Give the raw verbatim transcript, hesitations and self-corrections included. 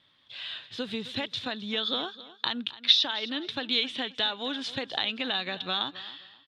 so viel Fett verliere, anscheinend verliere ich es halt da, wo das Fett eingelagert war.